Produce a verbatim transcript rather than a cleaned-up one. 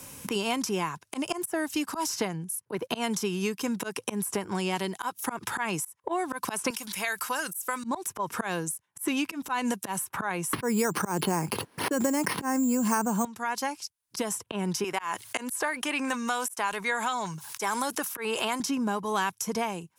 the Angie app and answer a few questions. With Angie, you can book instantly at an upfront price or request and compare quotes from multiple pros so you can find the best price for your project. So the next time you have a home project, just Angie that and start getting the most out of your home. Download the free Angie mobile app today